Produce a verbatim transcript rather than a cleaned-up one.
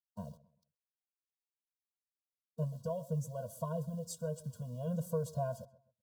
And the Dolphins led a five-minute stretch between the end of the first half